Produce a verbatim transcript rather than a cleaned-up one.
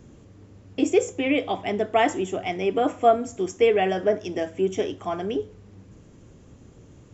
is this spirit of enterprise which will enable firms to stay relevant in the future economy